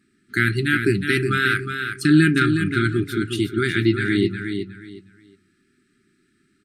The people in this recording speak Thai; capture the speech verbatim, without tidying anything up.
การที่น่าตื่นเต้นมากเส้นเลือดดำของเธอถูกสูบฉีดด้วยอะดรีนาลีน